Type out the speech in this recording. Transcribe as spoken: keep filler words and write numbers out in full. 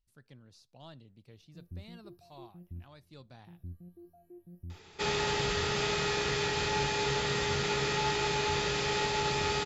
freaking responded because she's a fan of the pod. And now I feel bad.